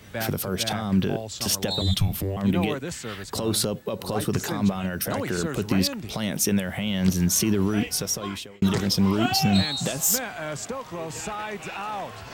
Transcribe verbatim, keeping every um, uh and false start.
back for the first time to, to step onto a farm, you know, to get close up up close with a combine or a tractor, no, put these Randy. plants in their hands and see the roots. I saw you showing the difference in roots, and that's. Uh, Stokelo sides out.